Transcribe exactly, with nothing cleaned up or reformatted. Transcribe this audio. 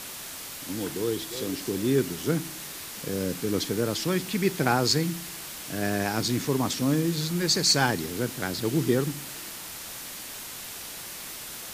um ou dois que são escolhidos, né, é, pelas federações, que me trazem é, as informações necessárias, né, trazem ao governo